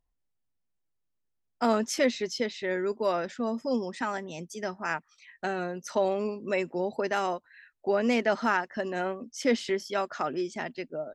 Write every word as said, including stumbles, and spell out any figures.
呃，确实确实，如果说父母上了年纪的话，嗯，从美国回到国内的话，可能确实需要考虑一下这个